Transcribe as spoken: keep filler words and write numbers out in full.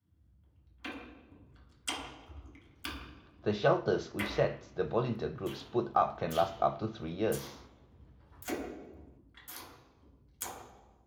The shelters which sets the volunteer groups put up can last up to three years.